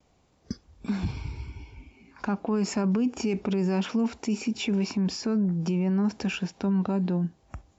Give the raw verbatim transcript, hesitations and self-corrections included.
Какое событие произошло в тысяча восемьсот девяносто шестом году?